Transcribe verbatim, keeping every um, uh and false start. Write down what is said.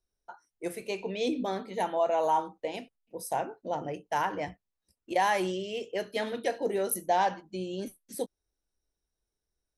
Eu fiquei com minha irmã, que já mora lá há um tempo, sabe? Lá na Itália. E aí eu tinha muita curiosidade de ir